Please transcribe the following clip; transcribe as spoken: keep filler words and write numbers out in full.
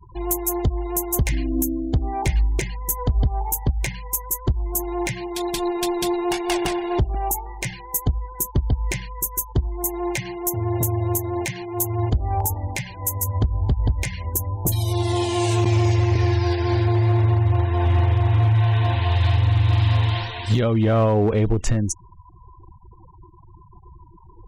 Yo, yo, Ableton